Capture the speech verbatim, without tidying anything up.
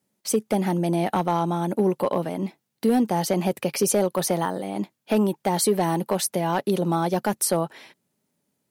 Sitten hän menee avaamaan ulko-oven, työntää sen hetkeksi selkoselälleen, hengittää syvään kosteaa ilmaa ja katsoo,